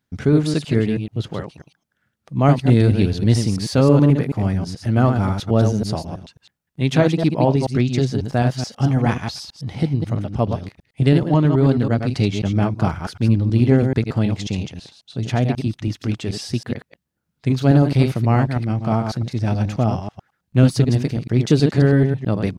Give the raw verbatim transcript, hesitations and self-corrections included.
Improved security was working. But Mark knew he was missing so many Bitcoins, and Mt. Gox wasn't solved. And he tried to keep all these breaches and thefts under wraps and hidden from the public. He didn't want to ruin the reputation of Mt. Gox being the leader of Bitcoin exchanges, so he tried to keep these breaches secret. Things went okay for Mark and Mt. Gox in two thousand twelve. No significant breaches occurred, no big